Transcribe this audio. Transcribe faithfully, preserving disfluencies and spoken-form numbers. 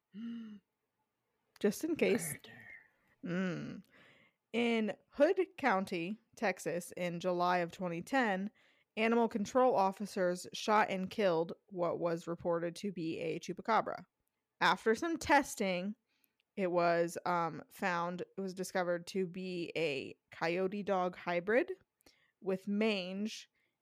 Just in case. Mm. In Hood County, Texas, in July of twenty ten, animal control officers shot and killed what was reported to be a chupacabra. After some testing, it was um, found, it was discovered to be a coyote dog hybrid with mange